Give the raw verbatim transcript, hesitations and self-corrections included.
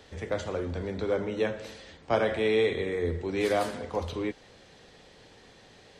en este caso al Ayuntamiento de Armilla, para que eh, pudiera construir